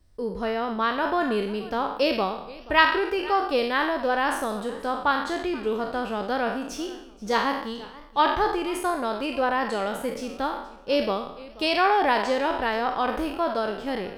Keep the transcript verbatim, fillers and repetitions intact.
ଉଭୟ ମାନବ ନିର୍ମିତ ଏବଂ ପ୍ରାକୃତିକ କେନାଲ ଦ୍ୱାରା ସଂଯୁକ୍ତ ପାଞ୍ଚଟି ବୃହତ ହ୍ରଦ ରହିଛି, ଯାହାକି ଅଠତିରିଶ ନଦୀ ଦ୍ୱାରା ଜଳସେଚିତ ଏବଂ କେରଳ ରାଜ୍ୟର ପ୍ରାୟ ଅର୍ଦ୍ଧେକ ଦୈର୍ଘ୍ୟରେ